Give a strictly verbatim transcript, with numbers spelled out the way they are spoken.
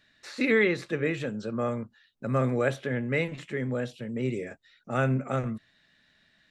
serious divisions among among Western, mainstream Western media on, on